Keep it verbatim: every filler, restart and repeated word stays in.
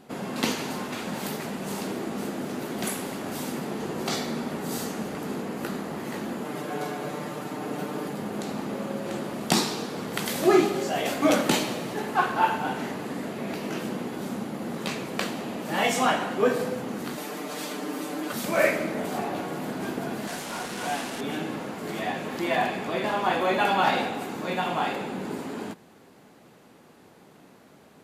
Nice one. Good. Wait. Yan. Yan. Buhay na kamay. Buhay na kamay. Buhay na kamay.